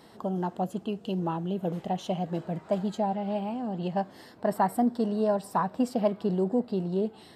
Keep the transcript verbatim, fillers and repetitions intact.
corona positive के मामले वडोदरा शहर में बढ़ते ही जा रहे हैं और यह प्रशासन के लिए और साथ ही शहर के लोगों के लिए